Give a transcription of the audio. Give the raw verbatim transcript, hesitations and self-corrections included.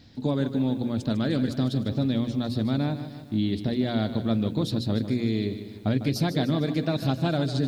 A ver cómo, cómo está el Madrid. Hombre, estamos empezando, llevamos una semana y está ahí acoplando cosas, a ver qué, a ver qué saca, ¿no? A ver qué tal Hazard, a ver si se